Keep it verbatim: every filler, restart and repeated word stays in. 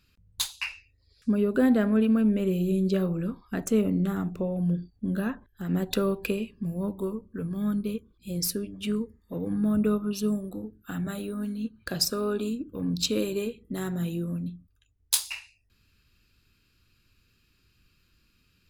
Mu Uganda mulimu emmere ey'enjawulo ate yonna mpoomu nga amatooke, muwogo, lumonde, ensujju, obummonde obuzungu, amayuuni, kasooli, omuceere n'amayuuni.